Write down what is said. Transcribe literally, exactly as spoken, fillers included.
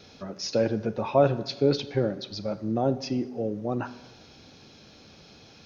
Right, stated that the height of its first appearance was about ninety or one